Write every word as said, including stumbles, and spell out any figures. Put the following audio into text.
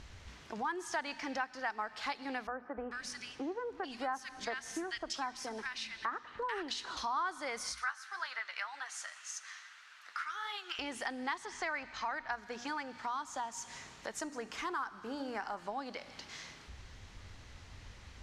One study conducted at Marquette University even suggests that peer suppression actually causes stress-related illnesses. Crying is a necessary part of the healing process that simply cannot be avoided.